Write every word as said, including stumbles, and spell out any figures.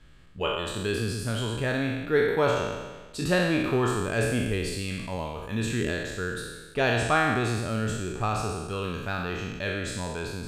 What is the Business Essentials Academy? Great question. It's a ten-week course with the S B PACE team, along with industry experts, guide aspiring business owners through the process of building the foundation of every small business